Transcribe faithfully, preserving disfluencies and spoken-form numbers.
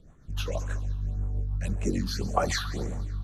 truck and getting some ice cream.